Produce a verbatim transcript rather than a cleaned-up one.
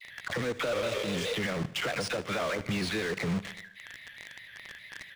come with us and just, you know, try to stuff without like music and